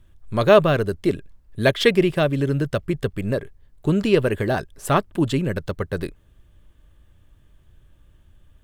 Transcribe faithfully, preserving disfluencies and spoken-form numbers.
மகாபாரதத்தில், லக்ஷகிரிஹாவிலிருந்து தப்பித்த பின்னர் குந்தி அவர்களால் சாத் பூஜை நடத்தப்பட்டது.